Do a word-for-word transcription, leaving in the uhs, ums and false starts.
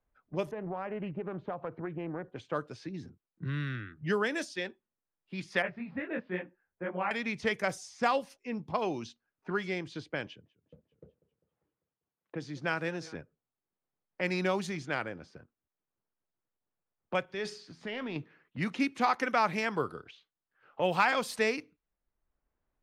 Well, then why did he give himself a three-game rip to start the season? Mm. You're innocent. He says he's innocent. Then why did he take a self-imposed three-game suspension? Because he's not innocent. And he knows he's not innocent. But this, Sammy, you keep talking about hamburgers. Ohio State,